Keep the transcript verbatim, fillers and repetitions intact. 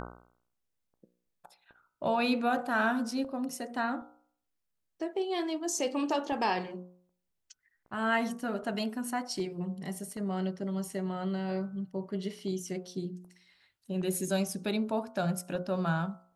Oi, boa tarde, como que você tá? Tá bem, Ana, e você? Como tá o trabalho? Ai, tô, tá bem cansativo. Essa semana eu tô numa semana um pouco difícil aqui. Tem decisões super importantes para tomar.